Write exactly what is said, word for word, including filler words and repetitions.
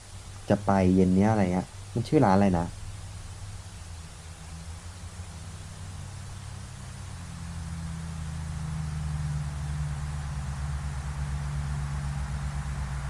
จะไปเย็นเนี้ยอะไรเงี้ยมันชื่อร้านอะไรนะ